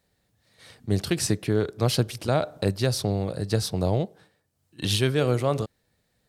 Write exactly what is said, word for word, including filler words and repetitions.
Mais le truc, c'est que dans ce chapitre-là, elle dit à son, elle dit à son daron, je vais rejoindre